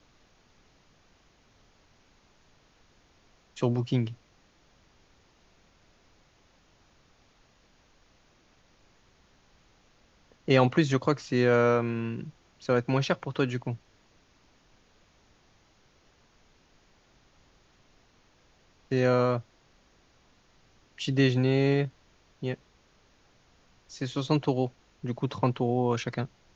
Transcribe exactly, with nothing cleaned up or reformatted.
Sur Booking. Et en plus, je crois que c'est, euh, ça va être moins cher pour toi du coup. C'est euh, petit déjeuner, yeah. C'est soixante euros. Du coup, trente euros chacun.